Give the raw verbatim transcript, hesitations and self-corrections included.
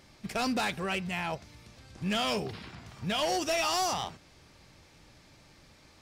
Come back right now. No. No, they are.